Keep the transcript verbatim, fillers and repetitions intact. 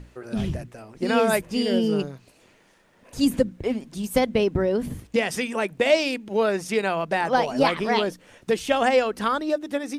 really like that though. You he know, like Jeter's. Uh, he's the. You said Babe Ruth. Yeah. See, like Babe was, you know, a bad like, boy. Yeah, like he right. was the Shohei Ohtani of the Tennessee